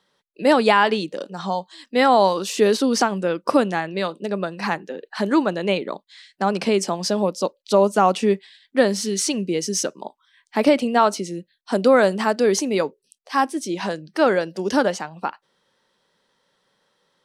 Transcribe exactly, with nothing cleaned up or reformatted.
没有压力的，然后没有学术上的困难，没有那个门槛的很入门的内容，然后你可以从生活周周遭去认识性别是什么，还可以听到其实很多人他对于性别有他自己很个人独特的想法。